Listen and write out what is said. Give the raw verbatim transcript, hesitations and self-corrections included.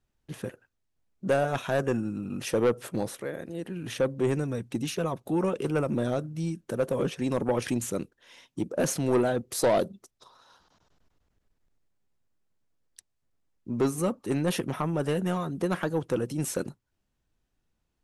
الفرق. ده حال الشباب في مصر، يعني الشاب هنا ما يبتديش يلعب كورة إلا لما يعدي تلاتة وعشرين اربعة وعشرين سنة، يبقى اسمه لاعب صاعد. بالظبط، الناشئ محمد هاني هو عندنا حاجة وتلاتين سنة.